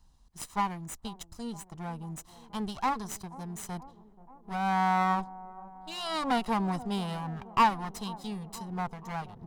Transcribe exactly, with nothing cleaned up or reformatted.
His flattering speech pleased the dragons, and the eldest of them said, "Well, you may come with me, and I will take you to the mother dragon